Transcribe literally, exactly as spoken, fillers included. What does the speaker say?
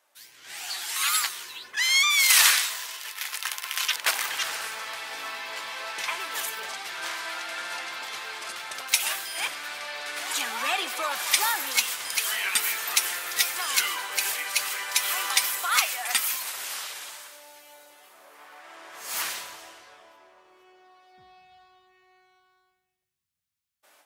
For a flurry. I'm on fire.